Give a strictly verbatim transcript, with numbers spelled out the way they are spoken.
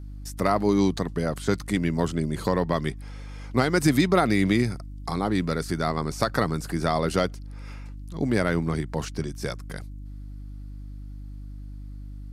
stravujú, trpia všetkými možnými chorobami. No aj medzi vybranými, a na výbere si dávame sakramensky záležať, umierajú mnohí po štyridsiatke.